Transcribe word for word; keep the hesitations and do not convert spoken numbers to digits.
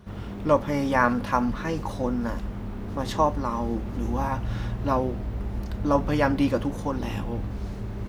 เราพยายามทำให้คนน่ะมาชอบเราหรือว่าเราเราพยายามดีกับทุกคนแล้ว